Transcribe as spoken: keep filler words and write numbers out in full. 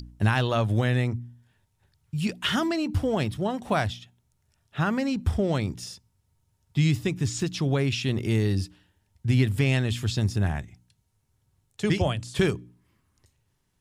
and I love winning. You, how many points, one question, how many points do you think the situation is the advantage for Cincinnati? Two the, points. Two.